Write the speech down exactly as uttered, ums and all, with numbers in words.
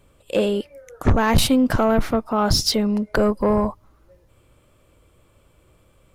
a clashing colorful costume, goggle